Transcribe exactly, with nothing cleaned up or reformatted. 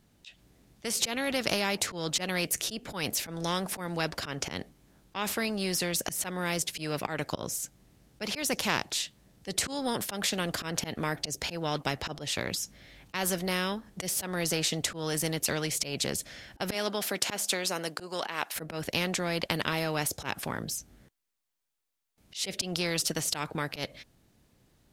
This generative A I tool generates key points from long-form web content, offering users a summarized view of articles. But here's a catch. The tool won't function on content marked as paywalled by publishers. As of now, this summarization tool is in its early stages, available for testers on the Google app for both Android and iOS platforms. Shifting gears to the stock market,